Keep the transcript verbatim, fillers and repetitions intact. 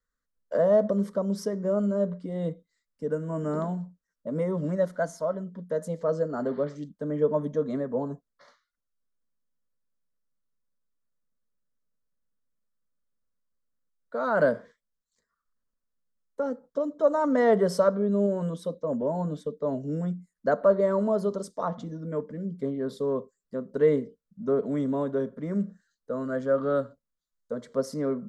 É, pra não ficar morcegando, né? Porque, querendo ou não, é meio ruim, né? Ficar só olhando pro teto sem fazer nada. Eu gosto de também jogar um videogame, é bom, né? Cara, tá, tô, tô na média, sabe? Não, não sou tão bom, não sou tão ruim. Dá pra ganhar umas outras partidas do meu primo, que eu sou, tenho três, dois, um irmão e dois primos. Então, nós joga. Então, tipo assim, eu